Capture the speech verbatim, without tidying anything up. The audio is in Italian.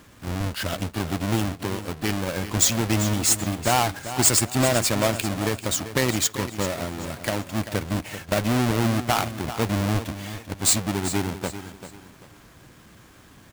annuncia il provvedimento del eh, Consiglio dei Ministri. Da questa settimana siamo anche in diretta su Periscope, all'account Twitter di Radio uno, ogni parte, un po' di minuti è possibile vedere un po'